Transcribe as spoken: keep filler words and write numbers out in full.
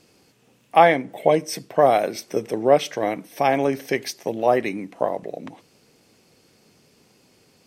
I am quite surprised that the restaurant finally fixed the lighting problem.